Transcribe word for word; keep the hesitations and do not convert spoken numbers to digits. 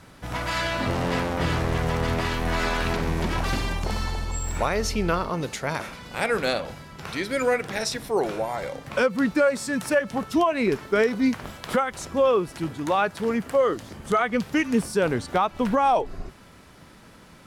Why is he not on the track? I don't know. Dude's been running past you for a while. Every day since April twentieth, baby. Track's closed till July twenty-first. Dragon Fitness Center's got the route.